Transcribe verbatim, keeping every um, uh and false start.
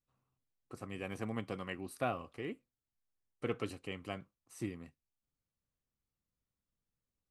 Pues a mí ya en ese momento no me gustaba, ¿ok? Pero pues yo quedé en plan, sí, dime.